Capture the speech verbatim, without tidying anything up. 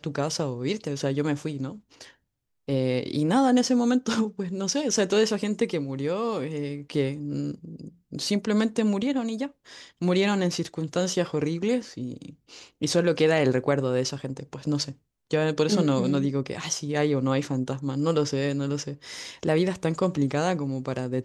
tu casa o irte, o sea, yo me fui, ¿no? Eh, y nada, en ese momento, pues no sé, o sea, toda esa gente que murió, eh, que mm, simplemente murieron y ya, murieron en circunstancias horribles y, y solo queda el recuerdo de esa gente, pues no sé. Yo por eso no, no Ujú. digo que, ah, sí hay o no hay fantasmas, no lo sé, no lo sé. La vida es tan complicada como para